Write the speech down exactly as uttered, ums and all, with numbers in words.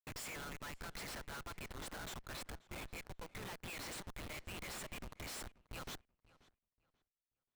Siellä oli vain kaksisataa vakituista asukasta, ja koko kylä kiersi suunnilleen viidessä minuutissa, jos